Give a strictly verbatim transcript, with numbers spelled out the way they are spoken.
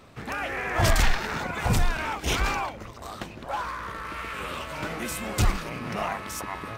This will be nice.